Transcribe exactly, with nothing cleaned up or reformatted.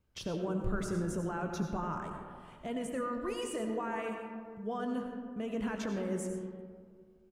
that one person is allowed to buy? And is there a reason why one Megan Hatcher Mays